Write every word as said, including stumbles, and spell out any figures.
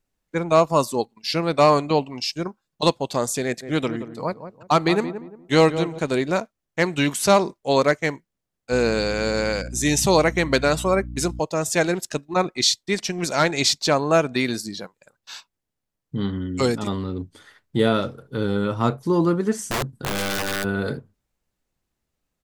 daha fazla olduğunu düşünüyorum ve daha önde olduğunu düşünüyorum. O da potansiyelini etkiliyordur büyük ihtimal. Ama benim gördüğüm kadarıyla hem duygusal olarak hem eee zihinsel olarak hem bedensel olarak bizim potansiyellerimiz kadınlarla eşit değil. Çünkü biz aynı eşit canlılar değiliz diyeceğim yani. Hmm, Öyle diyeyim. anladım. Ya e, haklı olabilirsin. E,